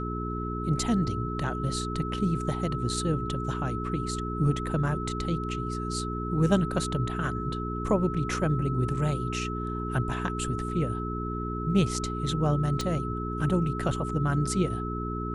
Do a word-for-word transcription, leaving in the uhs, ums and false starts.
intending, doubtless, to cleave the head of a servant of the high priest who had come out to take Jesus, with unaccustomed hand, probably trembling with rage, and perhaps with fear, missed his well-meant aim, and only cut off the man's ear.